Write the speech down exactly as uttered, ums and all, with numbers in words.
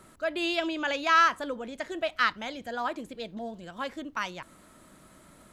ก็ดียังมีมารยาทสรุปวันนี้จะขึ้นไปอัดไหมหรือจะรอให้ถึงสิบเอ็ดโมงถึงจะค่อยขึ้นไปอ่ะ